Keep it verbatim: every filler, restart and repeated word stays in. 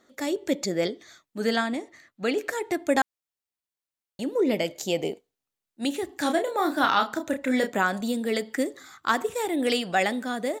கைப்பற்றுதல் முதலான வெளிக்காட்டப்படாமையும் உள்ளடக்கியது. மிக கவனமாக ஆக்கப்பட்டுள்ள பிராந்தியங்களுக்கு அதிகாரங்களை வழங்காத